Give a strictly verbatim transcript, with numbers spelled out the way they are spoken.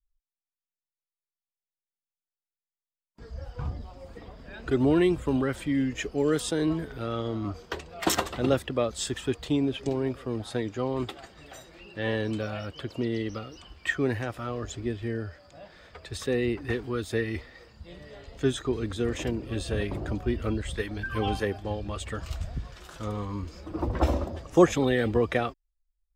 Good morning from Refuge Orison. Um, I left about six fifteen this morning from Saint John, and uh, it took me about two and a half hours to get here. To say it was a physical exertion is a complete understatement. It was a ball buster. Um, fortunately, I broke out